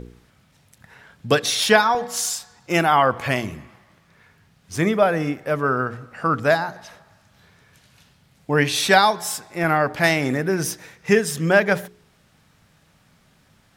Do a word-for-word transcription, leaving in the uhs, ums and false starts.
but shouts in our pain. Has anybody ever heard that? Where he shouts in our pain. It is his megaphone